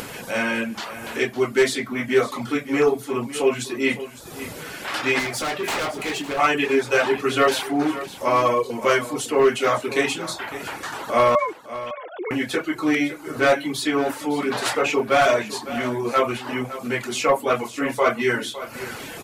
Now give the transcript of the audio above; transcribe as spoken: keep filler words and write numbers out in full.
and it would basically be a complete meal for the soldiers to eat. The scientific application behind it is that it preserves food uh, via food storage applications. Uh, uh, when you typically vacuum seal food into special bags, you have a, you make a shelf life of three to five years.